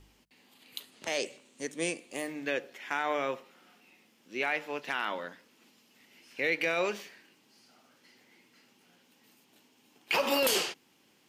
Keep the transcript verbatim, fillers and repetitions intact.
Hey, it's me in the tower of the Eiffel Tower. Here it goes. Kaboom!